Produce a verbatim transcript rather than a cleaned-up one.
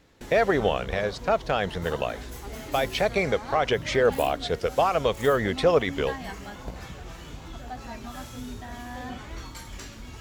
Everyone has tough times in their life. By checking the project share box at the bottom of your utility bill,